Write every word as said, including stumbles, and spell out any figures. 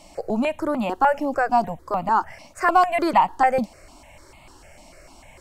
오미크론 예방 효과가 높거나 사망률이 낮다는